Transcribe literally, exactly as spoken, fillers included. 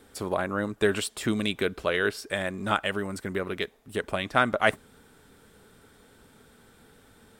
to line room. There are just too many good players, and not everyone's going to be able to get, get playing time. But I